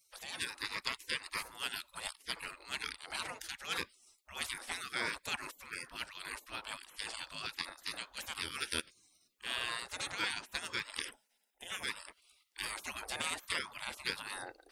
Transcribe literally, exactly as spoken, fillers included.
所以呢，大家到现场大摩呢，国家现场哪吒也没有什么可说的。如果想听的话，各种数媒博主呢说的比我详细多，咱咱就不细聊了哈。嗯，今天主要有三个环节，第一个环节，呃，是我们今天下午来石家庄